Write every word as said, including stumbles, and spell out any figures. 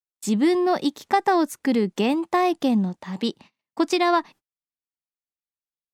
自分の生き方を作る原体験の旅。こちらは